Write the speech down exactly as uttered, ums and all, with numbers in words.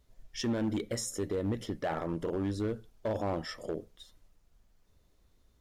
Schimmern die Äste der Mitteldarmdrüse orangerot.